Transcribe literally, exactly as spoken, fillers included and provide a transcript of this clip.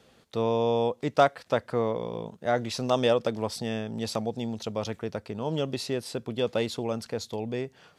To i tak, tak já když jsem tam jel, tak vlastně mě samotnému třeba řekli taky, no měl by si jet se podívat, tady jsou Lénské stolby,